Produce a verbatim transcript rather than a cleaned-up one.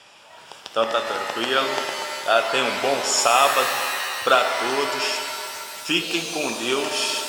Então tá tranquilo, tá? Tenha um bom sábado para todos, fiquem com Deus